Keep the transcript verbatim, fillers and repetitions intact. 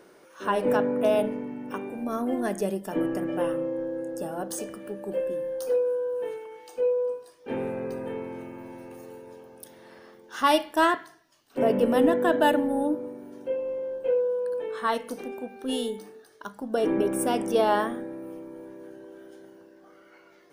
"Hai Kapten, aku mau ngajari kamu terbang," jawab si kupu-kupi. "Hai Kap, bagaimana kabarmu?" "Hai kupu-kupi, aku baik-baik saja."